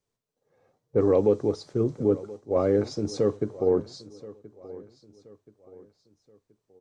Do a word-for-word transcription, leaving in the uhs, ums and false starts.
The robot was filled with wires and circuit boards.